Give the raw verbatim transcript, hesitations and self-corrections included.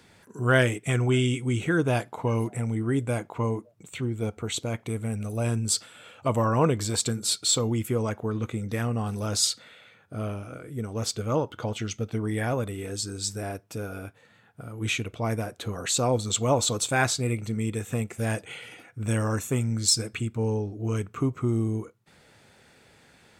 Right. And we we hear that quote and we read that quote through the perspective and the lens of our own existence. So we feel like we're looking down on less, uh, you know, less developed cultures. But the reality is, is that uh, uh, we should apply that to ourselves as well. So it's fascinating to me to think that there are things that people would poo-poo